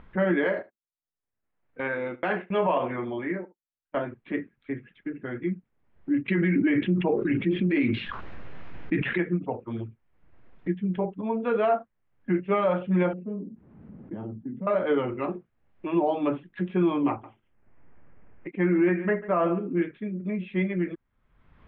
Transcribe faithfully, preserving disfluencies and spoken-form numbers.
Şöyle, e, ben şuna bağlıyorum olayı. Yani tespitimi söyleyeyim. Ülke bir üretim toplu ülkesi değil. Bir tüketim toplumu. Tüketim toplumunda da kültürel asimilasyon, yani kültürel erozyonun olması kaçınılmaz. Bir kere üretmek lazım, üretimin şeyini bilmek.